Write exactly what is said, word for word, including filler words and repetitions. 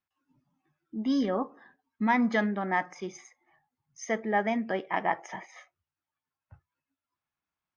Dio manĝon donacis, sed la dentoj agacas.